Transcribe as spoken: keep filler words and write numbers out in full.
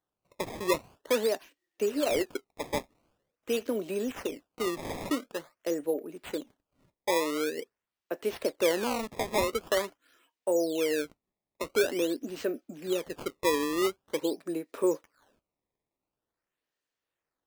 Ja, prøv at høre. Det her er ikke, det er ikke nogen lille ting. Det er en super alvorlig ting. Og, og det skal dommeren have det for. Og, og dermed ligesom virke tilbage forhåbentlig på